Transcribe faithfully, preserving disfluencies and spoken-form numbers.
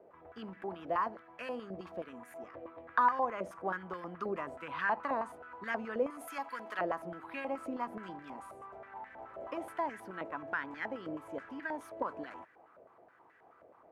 impunidad e indiferencia. Ahora es cuando Honduras deja atrás la violencia contra las mujeres y las niñas. Esta es una campaña de Iniciativa Spotlight.